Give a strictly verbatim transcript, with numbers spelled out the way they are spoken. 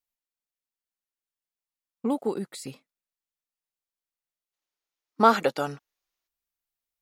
Luku yksi. Mahdoton.